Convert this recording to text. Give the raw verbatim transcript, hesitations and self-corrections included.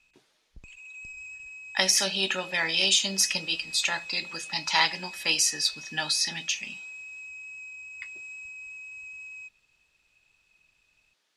Isohedral variations can be constructed with pentagonal faces with no symmetry.